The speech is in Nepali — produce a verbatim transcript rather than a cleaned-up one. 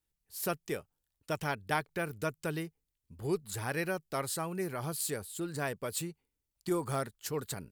सत्य तथा डाक्टर दत्तले भुत झारेर तर्साउने रहस्य सुल्झाएपछि त्यो घर छोड्छन्।